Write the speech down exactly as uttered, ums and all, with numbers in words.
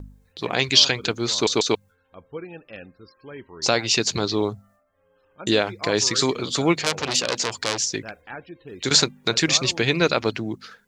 so eingeschränkter wirst du, so, so sage ich jetzt mal so, ja, geistig, so, sowohl körperlich als auch geistig. Du bist natürlich nicht behindert, aber du